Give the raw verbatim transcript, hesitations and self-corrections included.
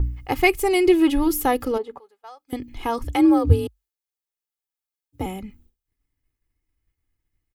affects an individual's psychological development, health, and well-being. Ben.